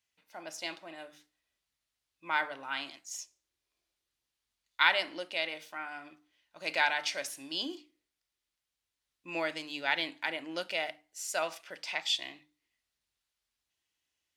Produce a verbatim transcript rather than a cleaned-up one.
from a standpoint of my reliance. I didn't look at it from, okay, God, I trust me more than you. I didn't I didn't look at self-protection